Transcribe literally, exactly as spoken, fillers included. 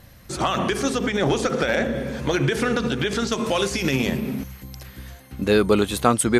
हाँ, difference opinion हो सकता है, मगर डिफरेंट डिफरेंस ऑफ पॉलिसी नहीं है। द बलूचिस्तान सूबे